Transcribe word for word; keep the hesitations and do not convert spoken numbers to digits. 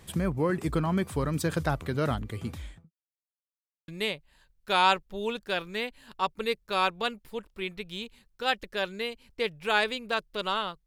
उसमें world economic forum से खिताब के दौरान कही। ने कारपूल करने, अपने कार्बन फुटप्रिंट गी घट्ट करने ते ड्राइविंग दा तनाऽ